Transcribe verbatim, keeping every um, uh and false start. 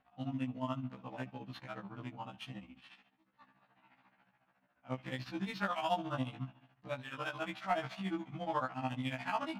only one, but the light bulb has got to really want to change. Okay, so these are all lame, but let, let me try a few more on you. How many